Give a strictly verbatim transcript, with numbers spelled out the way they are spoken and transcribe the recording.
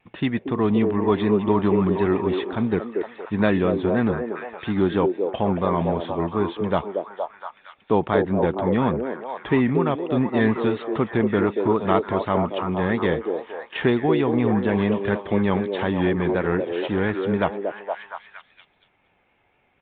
티비 토론이 불거진 노령 문제를 의식한 듯 이날 연설에는 비교적 건강한 모습을 보였습니다. 또 바이든 대통령은 퇴임을 앞둔 옌스 스톨텐베르크 나토 사무총장에게 최고 영예 훈장인 대통령 자유의 메달을 수여했습니다.